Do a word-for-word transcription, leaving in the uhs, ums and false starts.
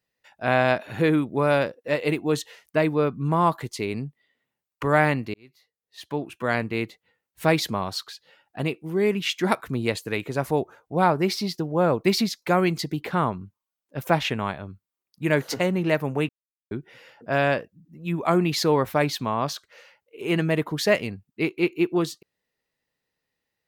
uh, who were, and it was, they were marketing branded, sports branded face masks. And it really struck me yesterday because I thought, wow, this is the world. This is going to become a fashion item. You know, ten, eleven weeks ago, uh, you only saw a face mask in a medical setting. It, it, it was